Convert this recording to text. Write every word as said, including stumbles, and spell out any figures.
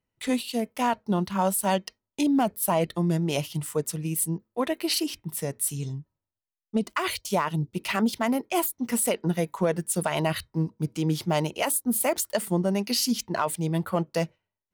Küche, Garten und Haushalt immer Zeit, um mir Märchen vorzulesen oder Geschichten zu erzählen. Mit acht Jahren bekam ich meinen ersten Kassettenrekorder zu Weihnachten, mit dem ich meine ersten selbst erfundenen Geschichten aufnehmen konnte.